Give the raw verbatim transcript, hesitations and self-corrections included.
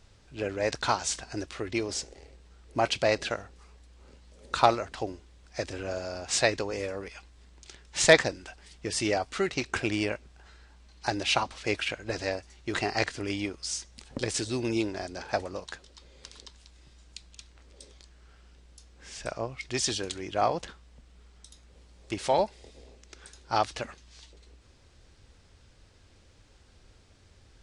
the redcast and produce much better color tone at the shadow area. Second, you see a pretty clear and sharp picture that uh, you can actually use. Let's zoom in and have a look. So this is the result before, after.